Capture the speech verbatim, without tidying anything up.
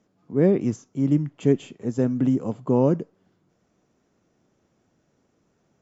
where is Elim Church Assembly of God?